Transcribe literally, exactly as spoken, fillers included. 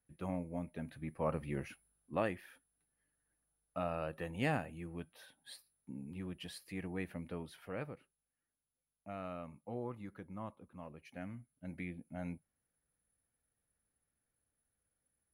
don't want them to be part of your life, uh, then yeah, you would you would just steer away from those forever. Um, or you could not acknowledge them and be and